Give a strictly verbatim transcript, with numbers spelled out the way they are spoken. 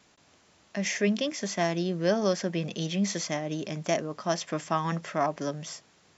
a shrinking society will also be an ageing society and that will cause profound problems